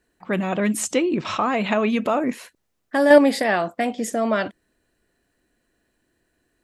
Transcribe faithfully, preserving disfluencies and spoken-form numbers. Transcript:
Renata and Steve, hi, how are you both? Hello, Michelle. Thank you so much.